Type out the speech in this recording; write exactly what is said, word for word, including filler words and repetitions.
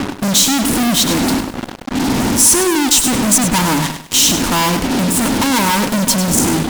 when she had finished it. "Soon reached it was a bar," she cried, "and for all intimacy.